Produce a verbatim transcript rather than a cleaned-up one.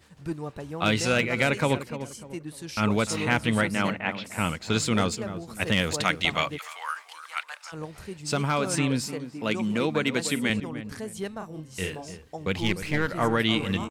Benoît Payan. Uh, he said, I, I got a couple on what's happening right now in Action Comics. So this is when I was, I think I was talking to you about before. Somehow it seems like nobody but Superman is, but he appeared already in a